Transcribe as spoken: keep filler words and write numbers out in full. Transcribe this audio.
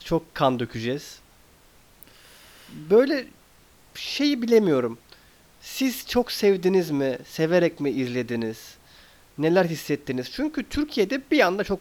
Çok kan dökeceğiz. Böyle şeyi bilemiyorum. Siz çok sevdiniz mi? Severek mi izlediniz? Neler hissettiniz? Çünkü Türkiye'de bir anda çok